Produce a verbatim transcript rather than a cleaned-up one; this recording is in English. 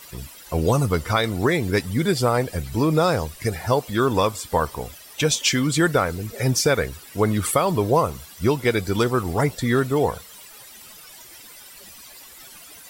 A one-of-a-kind ring that you design at Blue Nile can help your love sparkle. Just choose your diamond and setting. When you've found the one, you'll get it delivered right to your door.